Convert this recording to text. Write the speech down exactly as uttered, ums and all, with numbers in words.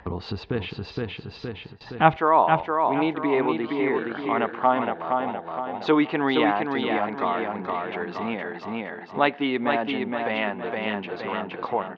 Suspicious, suspicious, suspicious. After all, after all, we need to be able to hear on a primal level, so we can react to the on guard when danger is near, like the imagined band of ninjas around a corner.